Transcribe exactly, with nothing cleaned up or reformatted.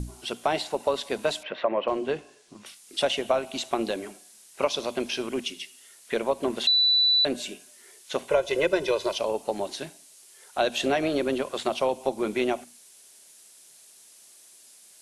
że państwo polskie wesprze samorządy w czasie walki z pandemią. Proszę zatem przywrócić pierwotną wysokość subwencji, co wprawdzie nie będzie oznaczało pomocy, ale przynajmniej nie będzie oznaczało pogłębienia